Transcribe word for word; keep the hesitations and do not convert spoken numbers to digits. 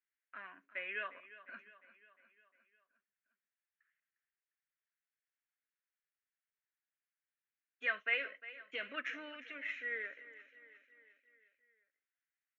嗯，肥肉。减肥减不出就是